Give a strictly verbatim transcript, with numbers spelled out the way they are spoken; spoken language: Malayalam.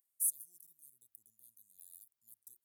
സഹോദരിമാരുടെ കുടുംബാംഗങ്ങളായ മറ്റ്